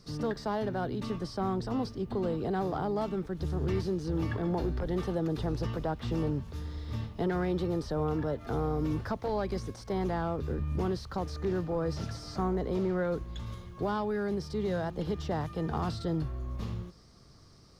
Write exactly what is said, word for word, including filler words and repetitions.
Still excited about each of the songs almost equally, and I, I love them for different reasons and, and what we put into them in terms of production and and arranging and so on. But um, a couple, I guess, that stand out. Or one is called Scooter Boys. It's a song that Amy wrote while we were in the studio at the Hit Shack in Austin.